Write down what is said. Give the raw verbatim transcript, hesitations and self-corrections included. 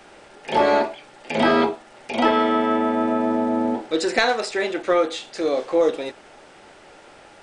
Which is kind of a strange approach to a chord when you